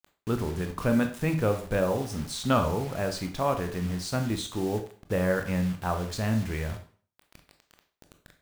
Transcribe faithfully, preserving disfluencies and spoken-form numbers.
Little did Clement think of bells and snow as he taught it in his Sunday school there in Alexandria.